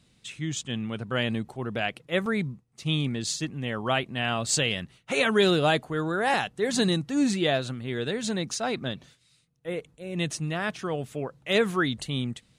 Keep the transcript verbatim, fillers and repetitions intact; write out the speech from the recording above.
Houston with a brand new quarterback. Every team is sitting there right now saying, hey, I really like where we're at. There's an enthusiasm here. There's an excitement. And it's natural for every team to